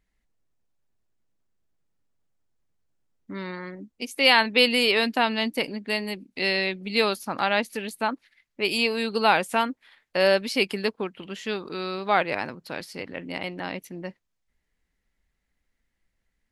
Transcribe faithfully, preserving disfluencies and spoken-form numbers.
Hmm. İşte yani belli yöntemlerin tekniklerini e, biliyorsan, araştırırsan ve iyi uygularsan e, bir şekilde kurtuluşu e, var yani bu tarz şeylerin yani en nihayetinde.